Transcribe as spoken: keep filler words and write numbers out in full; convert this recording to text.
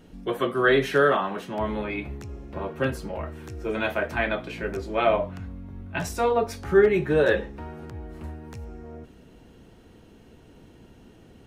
with a gray shirt on, which normally uh, prints more. So then if I tighten up the shirt as well, that still looks pretty good.